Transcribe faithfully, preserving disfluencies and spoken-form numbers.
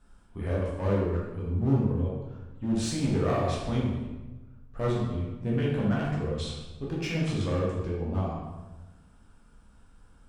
We had a fire with a moon row. You would see their eyes plainly. Presently they may come after us, but the chances are that they will not.